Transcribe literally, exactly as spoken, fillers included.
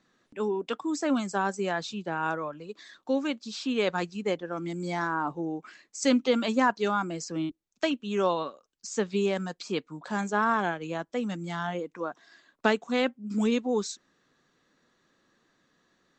ဟိုတခုစိတ်ဝင်စားစရာရှိတာကတော့လေ COVID ရှိတဲ့ဘိုက်ကြီးတဲ့တော်တော်များများဟို symptom အရပြောရမယ်ဆိုရင်တိတ်ပြီးတော့ severe မဖြစ်ဘူးခံစားရတာတွေကတိတ်မများတဲ့အတွက်ဘိုက်ခွဲမွေးဖို့